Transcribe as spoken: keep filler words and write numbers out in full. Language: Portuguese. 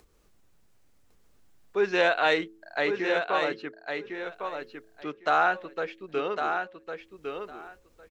Pois é, aí, aí pois que eu ia é, falar, aí, tipo, aí que eu ia falar, tipo, tu tá, tu tá estudando, tá, tu tá estudando,